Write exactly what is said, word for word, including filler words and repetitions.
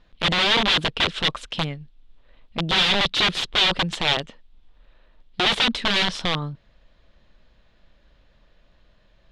and I was a kid Fox-kin. Again the chief spoke and said, "Listen to our song."